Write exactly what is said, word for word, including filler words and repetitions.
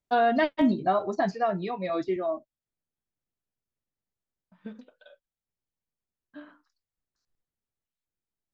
呃，那你呢？我想知道你有没有这种。